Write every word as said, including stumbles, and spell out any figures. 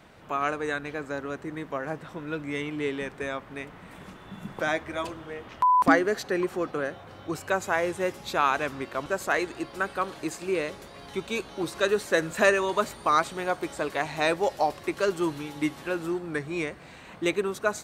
पहाड़ पे जाने का ज़रूरत ही नहीं पड़ा, तो हम लोग यहीं ले लेते हैं अपने बैकग्राउंड में। फाइव एक्स टेलीफोटो है, उसका साइज़ है चार एम बी का। उसका साइज़ इतना कम इसलिए है क्योंकि उसका जो सेंसर है वो बस पाँच मेगापिक्सल का है। वो ऑप्टिकल जूम ही, डिजिटल जूम नहीं है, लेकिन उसका